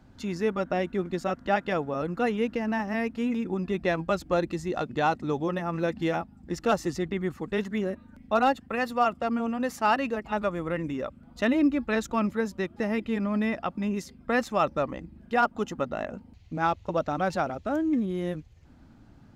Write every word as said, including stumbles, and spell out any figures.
चीज़ें बताई कि उनके साथ क्या क्या हुआ। उनका ये कहना है कि उनके कैंपस पर किसी अज्ञात लोगों ने हमला किया, इसका सीसीटीवी फुटेज भी है, और आज प्रेस वार्ता में उन्होंने सारी घटना का विवरण दिया। चलिए इनकी प्रेस कॉन्फ्रेंस देखते हैं कि इन्होंने अपनी इस प्रेस वार्ता में क्या कुछ बताया। मैं आपको बताना चाह रहा था, ये